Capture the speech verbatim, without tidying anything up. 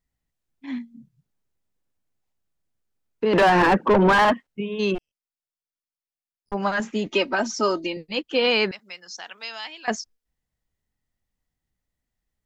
Pero, ajá, ¿cómo así? ¿Cómo así? ¿Qué pasó? Tiene que desmenuzarme más el asunto.